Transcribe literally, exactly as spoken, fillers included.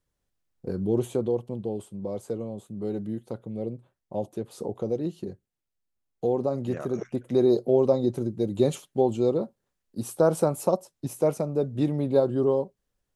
E, Borussia Dortmund olsun, Barcelona olsun böyle büyük takımların altyapısı o kadar iyi ki. Oradan Ya getirdikleri, oradan getirdikleri genç futbolcuları istersen sat, istersen de bir milyar euro